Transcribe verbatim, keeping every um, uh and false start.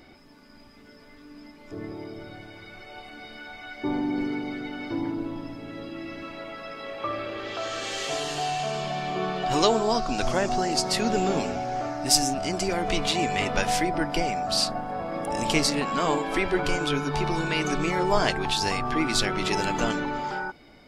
Hello and welcome to Cry Plays To The Moon. This is an indie R P G made by Freebird Games. In case you didn't know, Freebird Games are the people who made The Mirror Lied, which is a previous R P G that I've done.